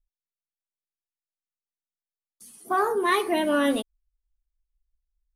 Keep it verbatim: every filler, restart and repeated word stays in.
Follow my grandma on